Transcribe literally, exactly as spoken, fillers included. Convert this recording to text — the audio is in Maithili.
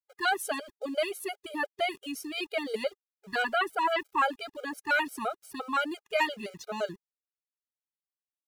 तथा सन उन्नीस सौ तिहत्तर ईस्वी के लेल दादा साहेब फाल्के पुरस्कार सँ सम्मानित कयल गेल छल।